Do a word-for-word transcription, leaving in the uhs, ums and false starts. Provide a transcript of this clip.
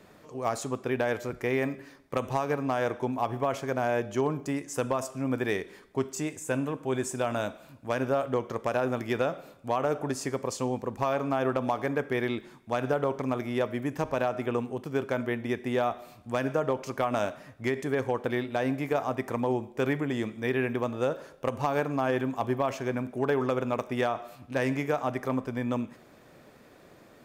ആശുപത്രി director K N Prabhakaran നായർക്കും അഭിഭാഷകനായ John T സെബാസ്റ്റ്യനുമെതിരെ Kochi central പോലീസിലാണ് വനിതാ ഡോക്ടർ പരാതി നൽകിയത്. വാടക കുടിശ്ശിക പ്രശ്നവും പ്രഭാകരൻ നായരുടെ മകന്റെ പേരിൽ വനിതാ ഡോക്ടർ നൽകിയ വിവിധ പരാതികളും ഒത്തുതീർക്കാൻ വേണ്ടിയെത്തിയ വനിതാ ഡോക്ടർക്കാണ് ഗേറ്റ്വേ ഹോട്ടലിൽ ലൈംഗിക അതിക്രമവും തെറിവിളിയും നേരിടേണ്ടി വന്നത്. പ്രഭാകരൻ നായരും അഭിഭാഷകനും കൂടെയുള്ളവരും നടത്തിയ ലൈംഗിക അതിക്രമത്തിൽ നിന്നും